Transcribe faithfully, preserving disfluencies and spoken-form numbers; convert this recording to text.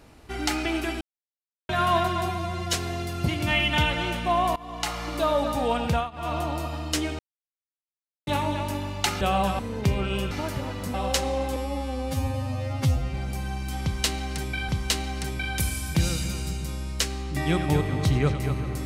Mình đừng nhau thì ngày nay có đâu buồn đâu, nhưng nhau đâu buồn có đâu. Như một chiều